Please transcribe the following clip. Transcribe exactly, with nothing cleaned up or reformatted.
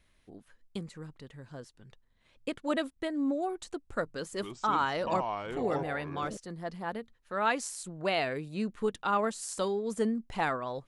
interrupted her husband. It would have been more to the purpose if I or I poor or... Mary Marston had had it, for I swear you put our souls in peril.